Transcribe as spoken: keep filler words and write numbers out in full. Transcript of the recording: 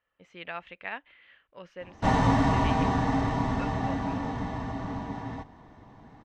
i Sydafrika. Och sen så åkte vi uppåt